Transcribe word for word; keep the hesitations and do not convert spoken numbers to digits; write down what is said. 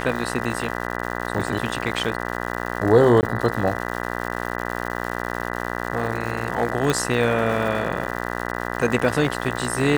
esclave de ses désirs. Est-ce que ça te dit quelque chose? Ouais, ouais, complètement. Euh, en gros, c'est... Euh... T'as des personnes qui te disaient